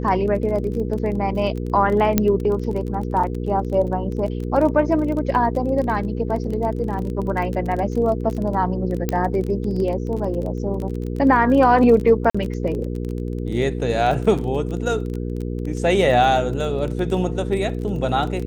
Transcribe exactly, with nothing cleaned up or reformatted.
खाली बैठी रहती थी, तो फिर मैंने ऑनलाइन यूट्यूब से देखना स्टार्ट किया, फिर वहीं से। और ऊपर से मुझे कुछ आता नहीं तो नानी के पास चले जाती, नानी को बुनाई करना वैसे ही बहुत पसंद है, नानी मुझे बता देती कि ये ऐसे होगा, ये वैसे होगा। तो नानी और यूट्यूब का मिक्स है ये। ये तो यार बहुत मतलब सही है यार, मतलब और फिर तुम मतलब फिर यार तुम बना के